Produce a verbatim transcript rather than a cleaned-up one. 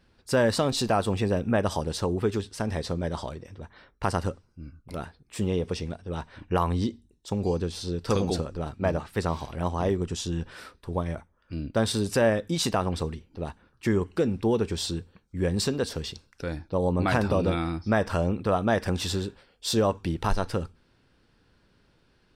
在上汽大众现在卖的好的车，无非就是三台车卖的好一点，对吧？帕萨特，嗯，对吧？去年也不行了，对吧？朗逸，中国的是特供车，对吧？卖的非常好。然后还有一个就是途观 L， 嗯，但是在一汽大众手里，对吧？就有更多的就是原生的车型，对，对吧？我们看到的迈腾，对吧？迈腾其实是要比帕萨特